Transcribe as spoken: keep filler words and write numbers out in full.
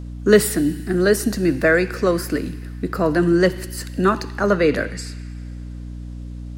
Listen, and listen to me very closely. We call them lifts, not elevators.